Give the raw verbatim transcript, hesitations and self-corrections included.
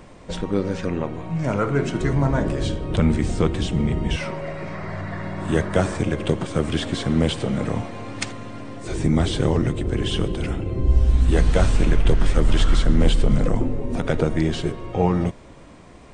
Στο οποίο δεν θέλω να πω. Ναι, αλλά βλέπεις ότι έχουμε ανάγκες. Τον βυθό της μνήμης σου. Για κάθε λεπτό που θα βρίσκεσαι μέσα στο νερό, θα θυμάσαι όλο και περισσότερα. Για κάθε λεπτό που θα βρίσκεσαι μέσα στο νερό, θα καταδύεσαι όλο